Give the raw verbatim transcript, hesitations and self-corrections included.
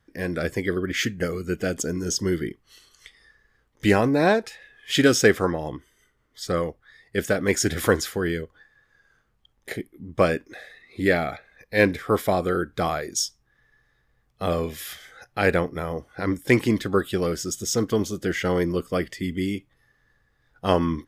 And I think everybody should know that that's in this movie. Beyond that, she does save her mom. So if that makes a difference for you. But yeah. And her father dies of, I don't know. I'm thinking tuberculosis. The symptoms that they're showing look like T B. Um,